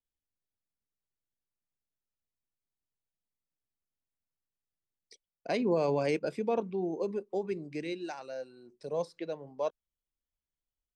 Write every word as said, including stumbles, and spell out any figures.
ايوه، وهيبقى في برضو اوبن جريل على التراس كده من بره.